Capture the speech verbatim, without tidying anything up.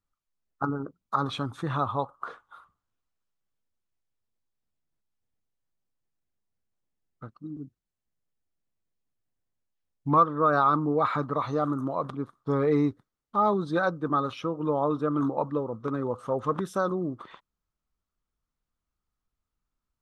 على علشان فيها هوك. أكيد. مرة يا عم واحد راح يعمل مقابلة آه، إيه، عاوز يقدم على الشغل وعاوز يعمل مقابلة وربنا يوفقه، فبيسألوه.